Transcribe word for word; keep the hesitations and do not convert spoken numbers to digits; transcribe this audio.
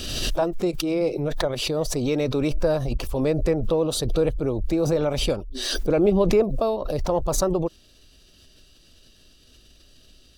importante que nuestra región se llene de turistas y que fomenten todos los sectores productivos de la región. Pero al mismo tiempo estamos pasando por